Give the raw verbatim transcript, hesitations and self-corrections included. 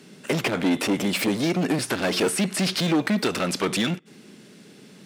L K W täglich für jeden Österreicher siebzig Kilo Güter transportieren?